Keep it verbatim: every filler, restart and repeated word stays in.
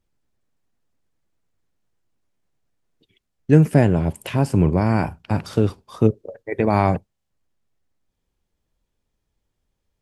เรื่องแฟนเหรอครับถ้าสมมติว่าอ่ะคือคือเรียกได้ว่า